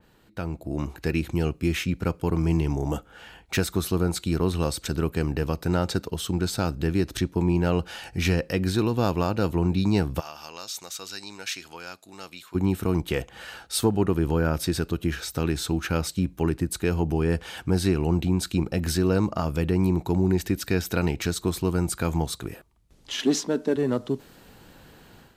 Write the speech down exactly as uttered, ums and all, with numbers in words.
Tankům, kterých měl pěší prapor minimum. Československý rozhlas před rokem devatenáct set osmdesát devět připomínal, že exilová vláda v Londýně váhala s nasazením našich vojáků na východní frontě. Svobodovi vojáci se totiž stali součástí politického boje mezi londýnským exilem a vedením komunistické strany Československa v Moskvě. Šli jsme tedy na tu